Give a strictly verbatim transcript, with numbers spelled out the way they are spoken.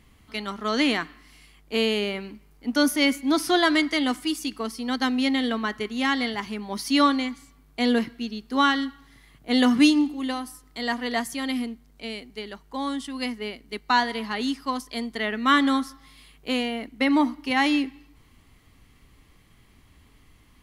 que nos rodea. Eh, entonces, no solamente en lo físico, sino también en lo material, en las emociones, en lo espiritual, en los vínculos, en las relaciones en, eh, de los cónyuges, de, de padres a hijos, entre hermanos. Eh, vemos que hay